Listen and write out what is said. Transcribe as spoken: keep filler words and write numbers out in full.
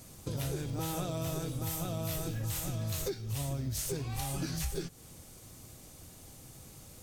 Man, man, how you say, how you say.